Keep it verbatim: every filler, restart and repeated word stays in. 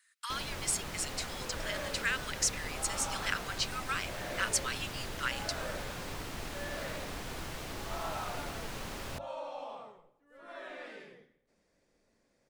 All you're missing is a tool to plan the travel experiences you'll have once you arrive. That's why you need Viator.